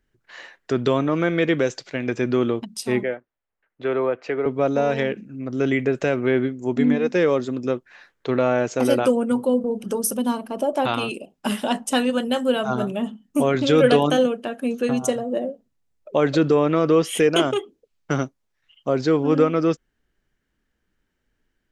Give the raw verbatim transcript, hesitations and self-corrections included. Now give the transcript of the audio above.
तो दोनों में मेरी बेस्ट फ्रेंड थे दो लोग, अच्छा। ठीक है। जो लोग अच्छे ग्रुप ओ। वाला हेड मतलब लीडर था, वे भी वो भी मेरे हम्म। थे, और जो मतलब थोड़ा ऐसा अच्छा, दोनों लड़ाकू। को वो दोस्त बना रखा था ताकि हाँ अच्छा भी बनना बुरा भी हाँ। बनना और जो लुढ़कता दोन लोटा कहीं पे भी हाँ, चला जाए। और जो दोनों दोस्त थे ना और जो वो दोनों दोस्त